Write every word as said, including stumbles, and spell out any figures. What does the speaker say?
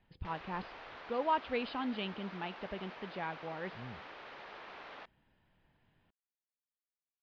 podcast, go watch Rayshon Jenkins mic'd up against the Jaguars. Mm.